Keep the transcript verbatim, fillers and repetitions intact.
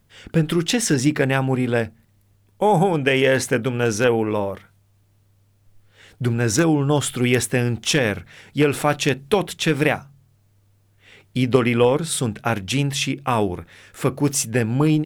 Pentru ce să zică neamurile: o, unde este Dumnezeul lor? Dumnezeul nostru este în cer, El face tot ce vrea. Idolii lor sunt argint și aur, făcuți de mâini